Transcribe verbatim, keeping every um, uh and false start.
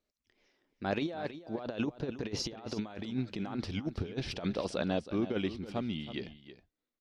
María Guadalupe Preciado Marín, genannt Lupe, stammt aus einer bürgerlichen Familie.